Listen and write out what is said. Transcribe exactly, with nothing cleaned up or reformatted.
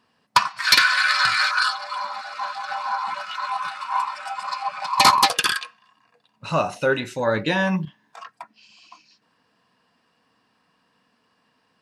Huh, thirty-four again.